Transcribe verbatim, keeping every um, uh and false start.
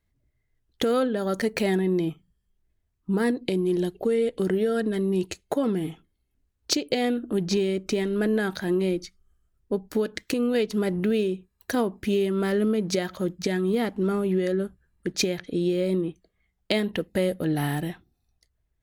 Too loko kekekeni man eni lakwe oryo nani ki kome ci en ojer tyen manok angec oput ki ngwec madwir ka opye malo me jako jang yat ma oyelo ocek iye-ni ento pe olare.